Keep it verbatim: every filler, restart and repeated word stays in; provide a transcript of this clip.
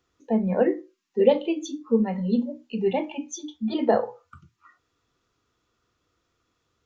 Espagnols, de l'Atlético Madrid et de l'Athletic Bilbao.